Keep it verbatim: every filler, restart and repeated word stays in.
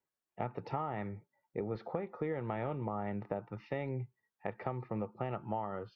At the time, it was quite clear in my own mind that the thing had come from the planet Mars.